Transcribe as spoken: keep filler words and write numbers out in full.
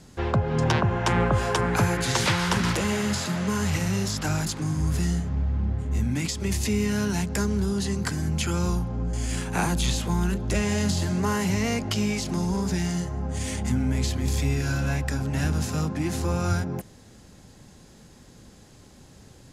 I just wanna dance and my head starts moving. It makes me feel like I'm losing control. I just wanna dance and my head keeps moving. It makes me feel like I've never felt before.